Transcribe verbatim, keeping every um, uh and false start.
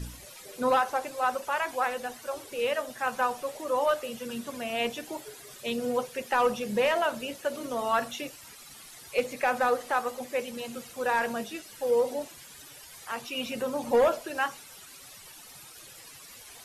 No lado, só que do lado paraguaio da fronteira, um casal procurou atendimento médico em um hospital de Bela Vista do Norte. Esse casal estava com ferimentos por arma de fogo, atingido no rosto e nas